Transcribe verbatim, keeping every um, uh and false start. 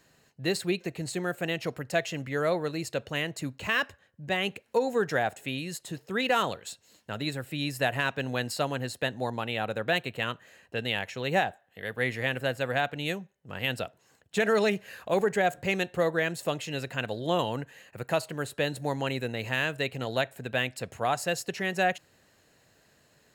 This week, the Consumer Financial Protection Bureau released a plan to cap bank overdraft fees to three dollars. Now, these are fees that happen when someone has spent more money out of their bank account than they actually have. Raise your hand if that's ever happened to you. My hand's up. Generally, overdraft payment programs function as a kind of a loan. If a customer spends more money than they have, they can elect for the bank to process the transaction.